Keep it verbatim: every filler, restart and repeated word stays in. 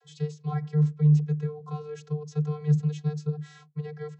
Здесь маркер, в принципе, ты указываешь, что вот с этого места начинается у меня граф.